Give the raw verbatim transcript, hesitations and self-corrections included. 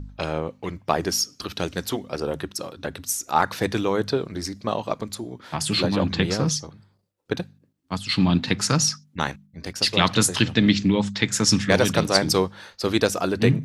Äh, und beides trifft halt nicht zu. Also da gibt es da gibt's arg fette Leute und die sieht man auch ab und zu. Warst du schon mal in Texas? Mehr. Bitte? Warst du schon mal in Texas? Nein, in Texas. Ich glaube, das trifft nämlich nur auf Texas und Florida. Ja, das kann sein, so, so wie das alle hm. denken.